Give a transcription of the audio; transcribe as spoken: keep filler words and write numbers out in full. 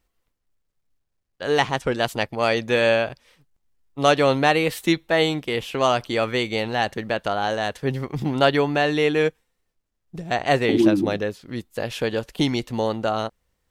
lehet, hogy lesznek majd uh, nagyon merész tippeink, és valaki a végén lehet, hogy betalál, lehet, hogy nagyon mellélő, de ezért is lesz majd ez vicces, hogy ott ki mit mond a